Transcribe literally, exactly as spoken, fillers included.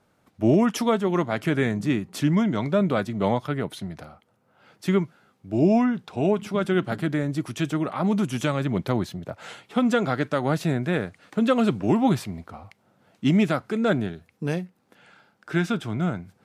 뭘 추가적으로 밝혀야 되는지 질문 명단도 아직 명확하게 없습니다. 지금 뭘 더 추가적으로 밝혀야 되는지 구체적으로 아무도 주장하지 못하고 있습니다. 현장 가겠다고 하시는데 현장 가서 뭘 보겠습니까? 이미 다 끝난 일. 네. 그래서 저는